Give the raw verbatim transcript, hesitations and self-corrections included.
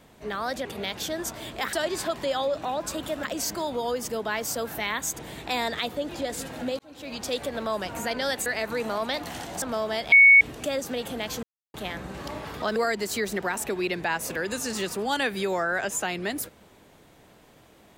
Knowledge and connections. So I just hope they all, all take in. High school will always go by so fast, and I think just making sure you take in the moment, because I know that's for every moment. It's a moment, and get as many connections as you can. Well, you are this year's Nebraska Weed Ambassador. This is just one of your assignments.